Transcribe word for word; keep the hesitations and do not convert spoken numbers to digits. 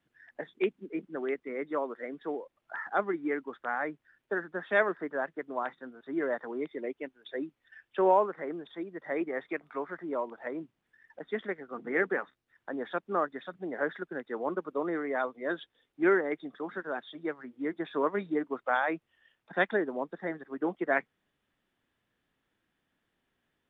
it's eating, eating away at the edge all the time. So every year goes by, there's, there's several feet of that getting washed into the sea, or right away, if you like, into the sea. So all the time, the sea, the tide is getting closer to you all the time. It's just like a conveyor belt. And you're sitting or you're sitting in your house looking at your window, but the only reality is you're edging closer to that sea every year. Just so every year goes by, particularly the winter times, if we don't get that